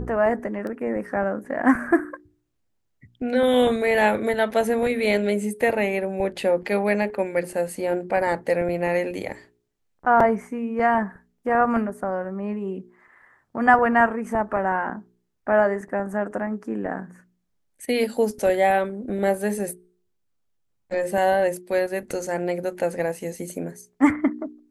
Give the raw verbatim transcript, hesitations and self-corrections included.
te va a tener que dejar, o sea. No, mira, me la pasé muy bien, me hiciste reír mucho. Qué buena conversación para terminar el día. Ay, sí, ya, ya vámonos a dormir y una buena risa para, para descansar tranquilas. Sí, justo, ya más desestresada después de tus anécdotas graciosísimas.